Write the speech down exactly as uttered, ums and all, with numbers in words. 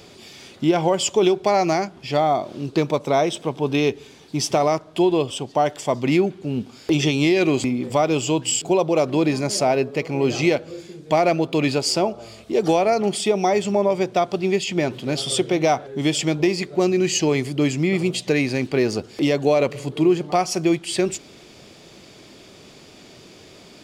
E a Horst escolheu o Paraná já um tempo atrás para poder instalar todo o seu parque fabril com engenheiros e vários outros colaboradores nessa área de tecnologia para a motorização, e agora anuncia mais uma nova etapa de investimento, né? Se você pegar o investimento desde quando iniciou, em dois mil e vinte e três, a empresa, e agora para o futuro, passa de oitocentos